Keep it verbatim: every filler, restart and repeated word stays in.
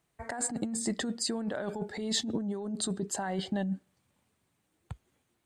Sackgasseninstitution der Europäischen Union zu bezeichnen.